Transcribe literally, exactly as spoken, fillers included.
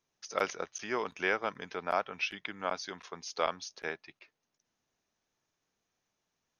Er ist als Erzieher und Lehrer im Internat und Skigymnasium von Stams tätig.